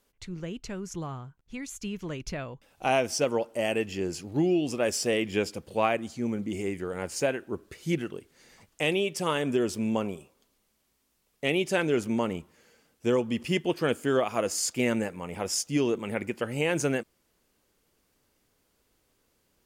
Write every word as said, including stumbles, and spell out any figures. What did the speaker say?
to Lehto's Law. Here's Steve Lehto. I have several adages, rules that I say just apply to human behavior, and I've said it repeatedly. Anytime there's money, anytime there's money, there will be people trying to figure out how to scam that money, how to steal that money, how to get their hands on that.